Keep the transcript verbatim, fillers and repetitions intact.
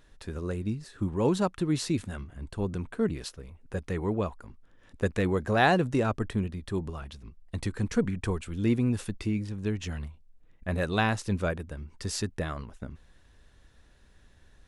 to the ladies, who rose up to receive them, and told them courteously that they were welcome, that they were glad of the opportunity to oblige them, and to contribute towards relieving the fatigues of their journey, and at last invited them to sit down with them.